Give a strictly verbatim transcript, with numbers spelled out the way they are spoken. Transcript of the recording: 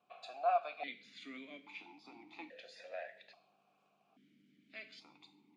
To navigate through options and click to select. Exit.